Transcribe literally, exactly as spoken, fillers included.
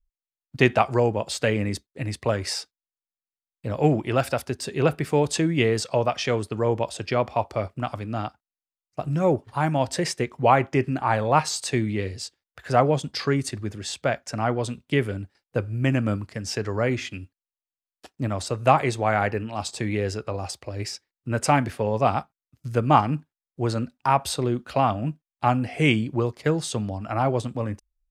did that robot stay in his in his place? You know, oh, he left after t- he left before two years. Oh, that shows the robot's a job hopper. I'm not having that. Like, no, I'm autistic. Why didn't I last two years? Because I wasn't treated with respect and I wasn't given the minimum consideration. You know, so that is why I didn't last two years at the last place. And the time before that, the man was an absolute clown and he will kill someone. And I wasn't willing to